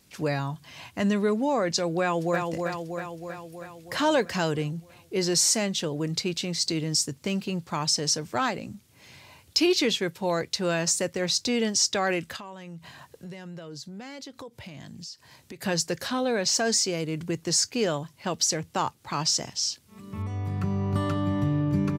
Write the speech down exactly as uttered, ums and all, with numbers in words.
well, and the rewards are well worth it. Well, well, well, well, Color coding is essential when teaching students the thinking process of writing. Teachers report to us that their students started calling them those magical pens because the color associated with the skill helps their thought process.